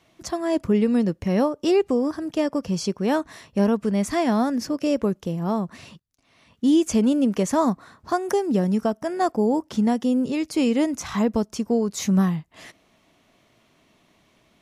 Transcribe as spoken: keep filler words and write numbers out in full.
청하의 볼륨을 높여요 일 부 함께하고 계시고요. 여러분의 사연 소개해볼게요. 이제니님께서 황금 연휴가 끝나고 기나긴 일주일은 잘 버티고 주말.